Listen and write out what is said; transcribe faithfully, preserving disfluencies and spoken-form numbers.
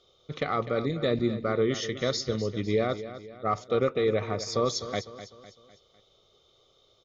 که اولین دلیل برای شکست مدیریت، رفتار غیرحساس، خشم